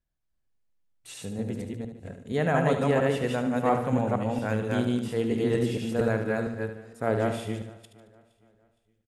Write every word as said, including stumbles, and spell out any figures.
İşte ne bileyim. Yine ama diğer şeyden farkım olmuş. Yani bir şeyle iletişimdeler de sadece